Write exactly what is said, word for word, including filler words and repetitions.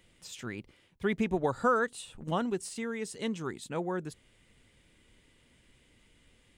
Street. Three people were hurt, one with serious injuries. No word this